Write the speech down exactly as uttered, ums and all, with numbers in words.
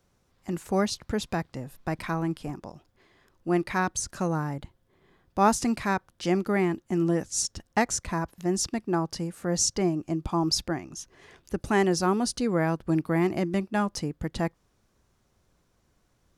Enforced Perspective by Colin Campbell. When Cops Collide. Boston cop Jim Grant enlists ex-cop Vince McNulty for a sting in Palm Springs. The plan is almost derailed when Grant and McNulty protect